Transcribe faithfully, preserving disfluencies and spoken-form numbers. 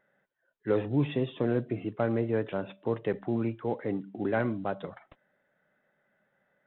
Los buses son el principal medio de transporte público en Ulán Bator.